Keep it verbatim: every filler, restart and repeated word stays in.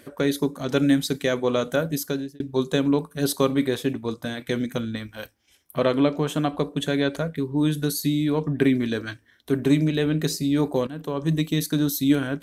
आपका इसको other name से क्या बोला जाता है, इसका जैसे बोलते हैं हम लोग एस्कॉर्बिक एसिड बोलते हैं, केमिकल नेम है। और अगला क्वेश्चन आपका पूछा गया था कि who is the CEO of dream eleven, तो ड्रीम इलेवन के सीईओ कौन है। तो अभी देखिए इसके जो सीईओ हैं